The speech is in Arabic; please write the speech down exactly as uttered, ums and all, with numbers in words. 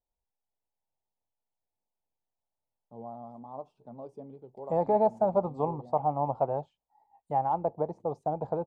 هو ما اعرفش كان ناقص يعمل ايه في الكوره هي عشان كده كده ياخد السنه اللي فاتت ظلم البالون دور يعني. بصراحه ان هو ما خدهاش. يعني عندك باريس لو السنه دي خدتها